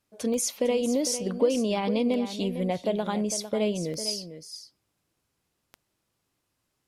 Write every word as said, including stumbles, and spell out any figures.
Yeṭṭen isefra-ines deg wayen yeɛnan amek yebna talɣa n yisefra-ines.